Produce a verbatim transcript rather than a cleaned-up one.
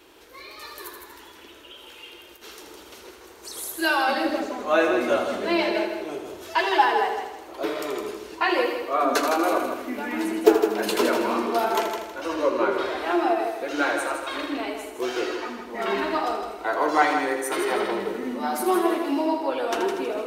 salaamaaleykum. waaleykum salaam. na ngeen def. Aliou laa laaj. Aliou. waaw waaw naka. waaw. waaw. yaa ma wér. def naa sax. def naa sax. ok. waaw naka or. ay or baa ngi nii rek sant yàlla moom. waaw suma xarit bi moo ma boole woon ak yow.